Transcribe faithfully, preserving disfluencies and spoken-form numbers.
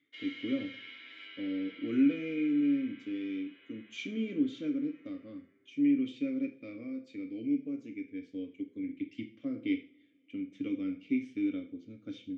됐고요. 어 원래는 이제 좀 취미로 시작을 했다가 취미로 시작을 했다가 제가 너무 빠지게 돼서 쪼끔 이렇게 딥하게 좀 들어간 케이스라고 생각하시면